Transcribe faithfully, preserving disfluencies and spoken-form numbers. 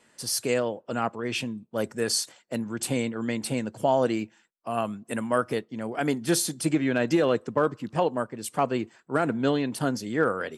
to scale an operation like this and retain or maintain the quality um, in a market. You know, I mean, just to, to give you an idea, like the barbecue pellet market is probably around a million tons a year already.